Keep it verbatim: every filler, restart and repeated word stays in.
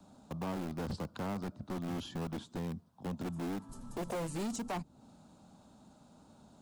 trabalhos desta casa que todos os senhores têm contribuído. O convite para